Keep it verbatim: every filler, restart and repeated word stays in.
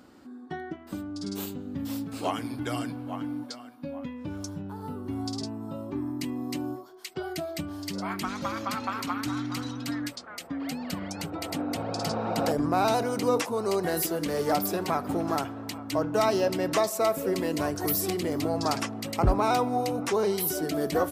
One done, one done, one done. Emaru do kuno nesone yate makuma. Odo aye me basa free me na nkosi me moma. Anoma wu ko isi me do